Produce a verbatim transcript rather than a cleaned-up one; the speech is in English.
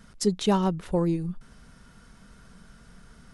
It's a job for you.